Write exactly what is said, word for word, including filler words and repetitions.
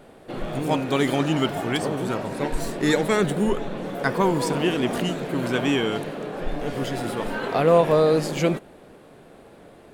Comprendre dans les grandes lignes votre projet, c'est le plus important. Et enfin, du coup, à quoi vont vous servir les prix que vous avez euh, empochés ce soir ? Alors, euh, je ne